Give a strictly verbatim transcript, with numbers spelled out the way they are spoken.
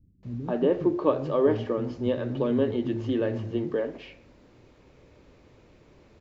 are there food courts or restaurants near Employment Agency Licensing Branch?